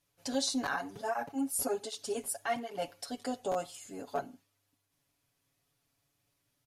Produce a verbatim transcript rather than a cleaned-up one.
Elektrischen Anlagen sollte stets ein Elektriker durchführen.